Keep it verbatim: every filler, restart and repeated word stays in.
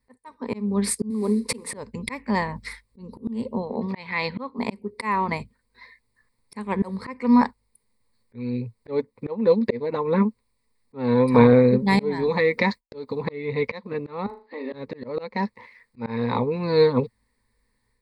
Cắt tóc của em muốn s muốn chỉnh sửa tính cách là mình cũng nghĩ: "Ồ, ông này hài hước này, i kiu cao này." Chắc là đông khách lắm ạ. Ừm, tôi đúng, đúng, tiệm đó đông lắm. Mà mà Trời, ngay tôi mà cũng hay cắt, tôi cũng hay hay cắt lên đó, hay ra tới chỗ đó cắt. Mà ổng, ơ, ổng